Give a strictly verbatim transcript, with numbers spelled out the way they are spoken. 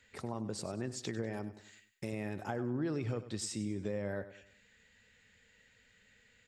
Columbus on Instagram, and I really hope to see you there.